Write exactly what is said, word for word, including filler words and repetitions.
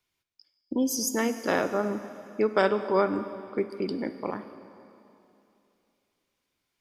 niisiis, näitlejad on, jube lugu on, kuid filmi pole.